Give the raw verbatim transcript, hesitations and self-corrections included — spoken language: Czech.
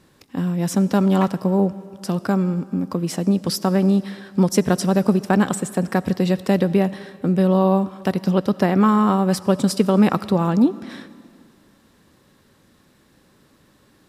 Já jsem tam měla takovou celkem jako výsadní postavení moci pracovat jako výtvarná asistentka, protože v té době bylo tady tohleto téma ve společnosti velmi aktuální.